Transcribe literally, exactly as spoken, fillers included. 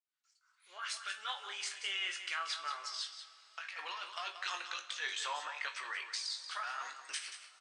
Last but not least is Gazmaz. Okay, well, I've, I've kind of got two, so I'll make up for Riggs. Um, the